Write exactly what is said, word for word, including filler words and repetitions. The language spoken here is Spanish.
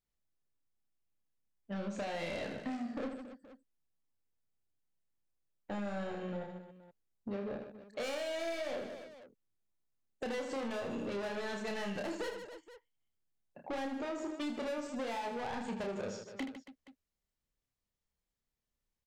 Vamos a ver. Ah, no. Yo creo- ¡Eh! tres uno, igual me vas ganando. ¿Cuántos litros de agua? Así todos dos.